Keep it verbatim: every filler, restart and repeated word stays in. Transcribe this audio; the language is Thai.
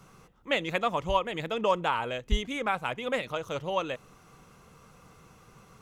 ไม่เห็นมีใครต้องขอโทษไม่เห็นมีใครต้องโดนด่าเลยทีพี่มาสายพี่ก็ไม่เห็นเคยขอโทษเลย